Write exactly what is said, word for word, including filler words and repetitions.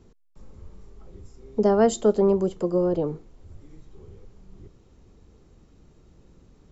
давай что то нибудь поговорим